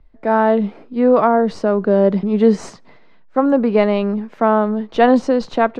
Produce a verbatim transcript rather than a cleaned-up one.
God, you are so good. You just, from the beginning, from Genesis chapter